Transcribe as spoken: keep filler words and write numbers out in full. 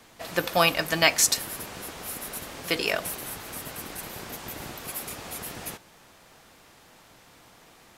the point of the next video.